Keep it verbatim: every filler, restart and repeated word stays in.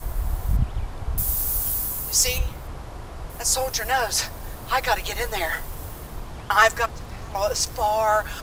You see? That soldier knows I gotta get in there. I've got to paddle as far